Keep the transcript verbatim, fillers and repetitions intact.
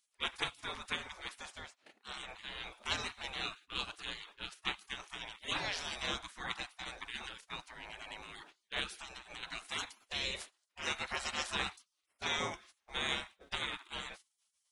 But talks all the time with my sisters, and um, they let me know all the time, I'll stop still signing. And usually now, before I hit send, but I'm not filtering it anymore, I'll send it and I'll go, thanks, Dave, you know, because it is late. So, my dad is